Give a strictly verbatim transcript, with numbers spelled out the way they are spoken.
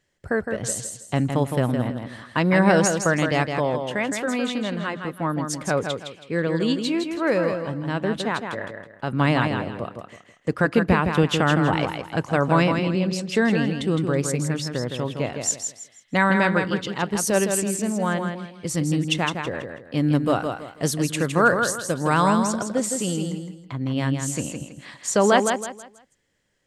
purpose, and fulfillment. I'm your host, Bernadette Gold, transformation and high performance coach, here to lead you through another chapter of my audiobook, The Crooked Path to a Charmed Life, a clairvoyant medium's journey to embracing her spiritual gifts. Now remember, each episode of season one is a new chapter in the book as we traverse the realms of the seen and the unseen. So let's